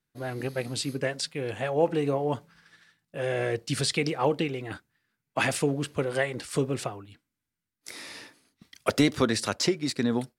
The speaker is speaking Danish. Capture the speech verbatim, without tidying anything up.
hvad kan man sige på dansk, have overblik over øh, de forskellige afdelinger, og have fokus på det rent fodboldfaglige. Og det er på det strategiske niveau?